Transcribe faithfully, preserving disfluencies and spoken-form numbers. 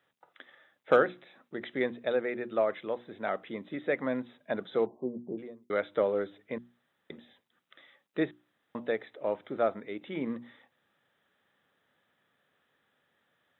First, we experienced elevated large losses in our P and C segments and absorbed three billion U S dollars in claims. This is the context of two thousand eighteen.